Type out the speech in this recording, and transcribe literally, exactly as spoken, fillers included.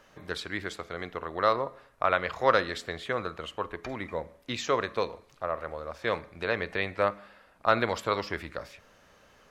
del servicio de estacionamiento regulado, a la mejora y extensión del transporte público y, sobre todo, a la remodelación de la eme treinta, han demostrado su eficacia.